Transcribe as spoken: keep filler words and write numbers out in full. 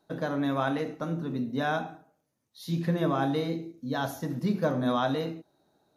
करने वाले, तंत्र विद्या सीखने वाले या सिद्धि करने वाले